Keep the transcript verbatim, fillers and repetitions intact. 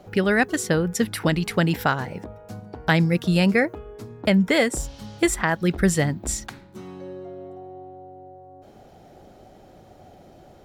popular episodes of twenty twenty-five. I'm Ricky Enger, and this is Hadley Presents.